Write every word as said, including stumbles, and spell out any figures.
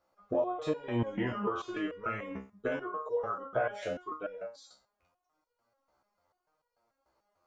While attending the University of Maine, Bender acquired a passion for dance.